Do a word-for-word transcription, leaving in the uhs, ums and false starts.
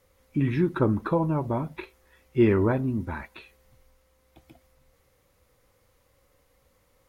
Il joue comme cornerback et running back.